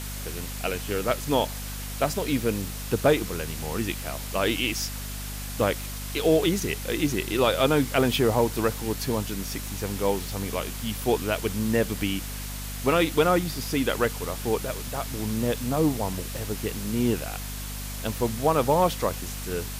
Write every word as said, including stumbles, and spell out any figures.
than Alan Shearer. That's not that's not even debatable anymore, is it, Cal? Like it's like, or is it? Is it? Like I know Alan Shearer holds the record of two hundred sixty-seven goals or something. Like you thought that that would never be. When I when I used to see that record, I thought that that will ne- no one will ever get near that. And for one of our strikers to